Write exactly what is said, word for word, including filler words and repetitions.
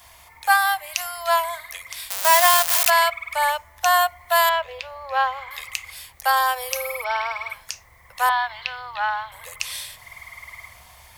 Babirua, babirua.